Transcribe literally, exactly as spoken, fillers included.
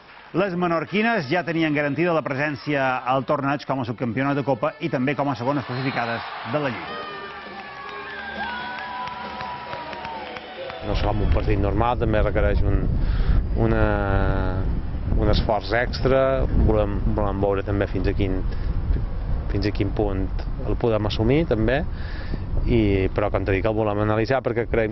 Les menorquines ja tenien garantida la presència al torneig com a subcampionat de Copa i també com a segones classificades de la Lliga. No serà un partit normal, també requereix un, una, un esforç extra. Volem, volem veure també fins a quin, fins a quin punt el podem assumir també, i, però com t'he dit, el volem analitzar perquè creiem